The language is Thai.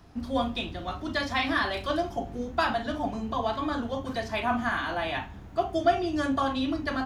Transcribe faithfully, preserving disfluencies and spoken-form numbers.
ทวงเก่งจังวะกูจะใช้หาอะไรก็เรื่องของกูป่ะมันเรื่องของมึงป่ะวะต้องมารู้ว่ากูจะใช้ทำหาอะไรอ่ะก็กูไม่มีเงินตอนนี้มึงจะมา